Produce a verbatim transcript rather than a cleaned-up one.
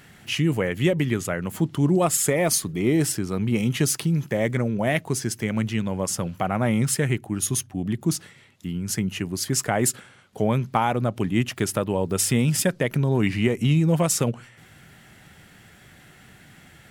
O objetivo é viabilizar no futuro o acesso desses ambientes que integram um ecossistema de inovação paranaense a recursos públicos e incentivos fiscais, com amparo na Política Estadual da Ciência, Tecnologia e Inovação,